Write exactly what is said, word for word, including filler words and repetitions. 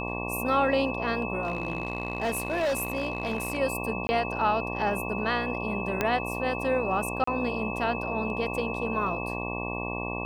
snarling and growling, as furiously anxious to get out as the man in the red sweater was calmly intent on getting him out.